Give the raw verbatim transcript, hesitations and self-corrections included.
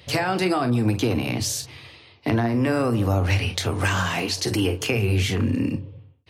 Counting on you, McGinnis. And I know you are ready to rise to the occasion.